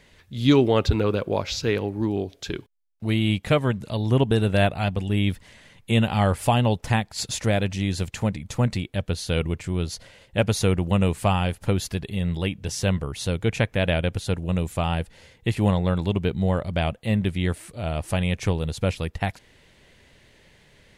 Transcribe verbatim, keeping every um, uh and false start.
you'll want to know that wash sale rule too. We covered a little bit of that, I believe, in our final tax strategies of twenty twenty episode, which was episode one oh five, posted in late December. So go check that out, episode one oh five, if you want to learn a little bit more about end-of-year uh, financial and especially tax.